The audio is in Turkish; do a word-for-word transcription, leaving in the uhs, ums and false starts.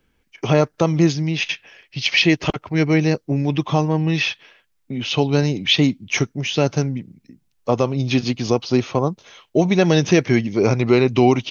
Hayattan bezmiş, hiçbir şeye takmıyor, böyle umudu kalmamış. Sol yani şey çökmüş zaten, bir adam incecik, zapzayıf falan. O bile manita yapıyor gibi. Hani böyle doğru